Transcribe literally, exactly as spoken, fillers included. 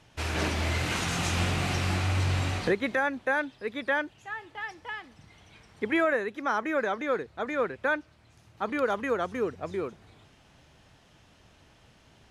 Ricky turn turn Ricky turn turn turn turn இப்படி ஓடு ரிக்கிமா அப்படி ஓடு அப்படி ஓடு அப்படி ஓடு turn அப்படி ஓடு அப்படி ஓடு அப்படி ஓடு அப்படி ஓடு